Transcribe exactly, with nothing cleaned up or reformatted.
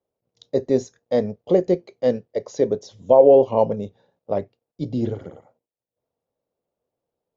It is enclitic and exhibits vowel harmony like idir.